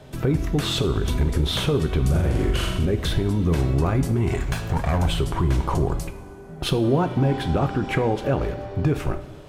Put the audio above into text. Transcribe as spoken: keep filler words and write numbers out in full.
Faithful service and conservative values makes him the right man for our Supreme Court. So what makes Doctor Charles Elliott different?